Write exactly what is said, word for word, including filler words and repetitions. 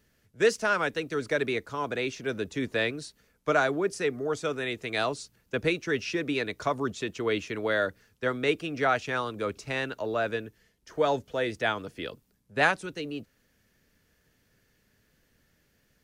This time, I think there's got to be a combination of the two things. But I would say more so than anything else, the Patriots should be in a coverage situation where they're making Josh Allen go ten, eleven, twelve plays down the field. That's what they need.